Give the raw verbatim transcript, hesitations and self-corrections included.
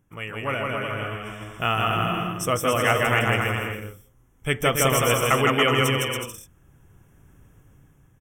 or whatever. Um, so I felt like I kind of picked up some of it. I wouldn't be able to